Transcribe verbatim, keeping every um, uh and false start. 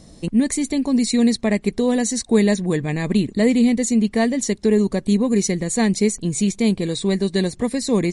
No existen condiciones para que todas las escuelas vuelvan a abrir. La dirigente sindical del sector educativo, Griselda Sánchez, insiste en que los sueldos de los profesores